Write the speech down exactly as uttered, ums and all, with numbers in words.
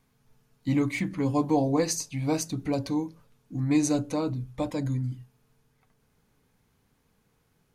Il occupe le rebord ouest du vaste plateau ou meseta de Patagonie.